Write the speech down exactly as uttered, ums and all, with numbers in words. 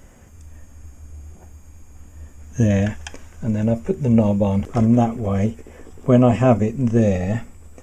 there, and then I put the knob on, and that way when I have it there